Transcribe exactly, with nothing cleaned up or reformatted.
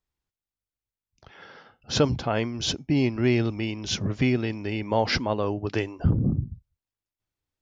Sometimes being real means revealing the marshmallow within.